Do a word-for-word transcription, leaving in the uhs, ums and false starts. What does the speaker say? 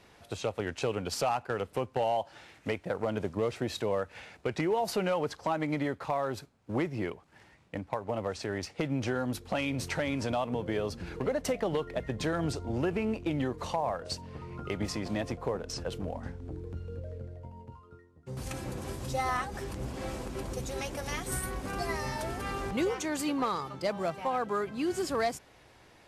To shuffle your children to soccer, to football, make that run to the grocery store. But do you also know what's climbing into your cars with you? In part one of our series, Hidden Germs, Planes, Trains, and Automobiles, we're going to take a look at the germs living in your cars. A B C's Nancy Cordes has more. Jack, did you make a mess? No. New Jersey mom Deborah Farber uses her S